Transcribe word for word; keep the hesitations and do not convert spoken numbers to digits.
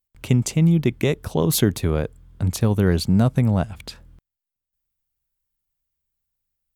Continue to get closer to it until there is nothing left.